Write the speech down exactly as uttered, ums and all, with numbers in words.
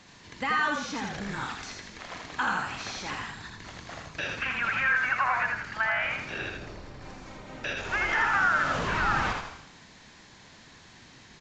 Thou shalt not. I shall. Can you hear the organs play?